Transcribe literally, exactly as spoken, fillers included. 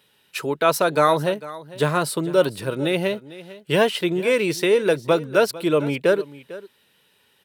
छोटा सा गाँव है, जहाँ सुंदर झरने हैं, यह श्रृंगेरी से लगभग दस किलोमीटर